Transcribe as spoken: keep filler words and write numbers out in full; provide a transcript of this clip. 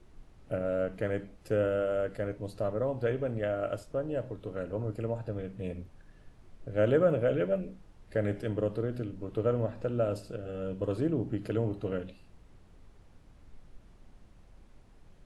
آه كانت آه كانت مستعمرهم تقريبا يا اسبانيا يا البرتغال، هم بيتكلموا واحده من الاثنين. غالبا غالبا كانت امبراطوريه البرتغال محتله أس- آه، البرازيل وبيتكلموا برتغالي.